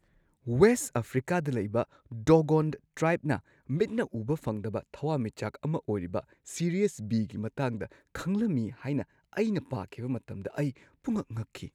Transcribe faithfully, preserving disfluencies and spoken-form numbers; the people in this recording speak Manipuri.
ꯋꯦꯁꯠ ꯑꯐ꯭ꯔꯤꯀꯥꯗ ꯂꯩꯕ ꯗꯣꯒꯣꯟ ꯇ꯭ꯔꯥꯏꯕꯅ ꯃꯤꯠꯅ ꯎꯕ ꯐꯪꯗꯕ ꯊꯋꯥꯟꯃꯤꯆꯥꯛ ꯑꯃ ꯑꯣꯏꯔꯤꯕ ꯁꯤꯔꯤꯌꯁ ꯕꯤ ꯒꯤ ꯃꯇꯥꯡꯗ ꯈꯪꯂꯝꯃꯤ ꯍꯥꯏꯅ ꯑꯩꯅ ꯄꯥꯈꯤꯕ ꯃꯇꯝꯗ ꯑꯩ ꯄꯨꯡꯉꯛ-ꯉꯛꯈꯤ꯫